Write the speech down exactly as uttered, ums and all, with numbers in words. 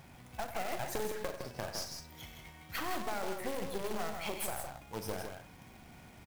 Okay. I say we put to the test. How about we create a game of pizza? What's that?